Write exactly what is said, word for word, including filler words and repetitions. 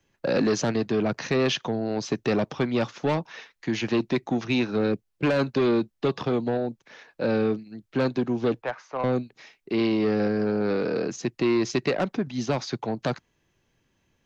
euh, les années de la crèche, quand c'était la première fois que je vais découvrir euh, plein de d'autres mondes, euh, plein de nouvelles personnes. Et euh, c'était c'était un peu bizarre ce contact